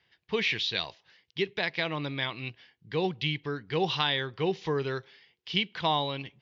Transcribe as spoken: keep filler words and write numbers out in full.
Push yourself. Get back out on the mountain. Go deeper. Go higher. Go further. Keep calling.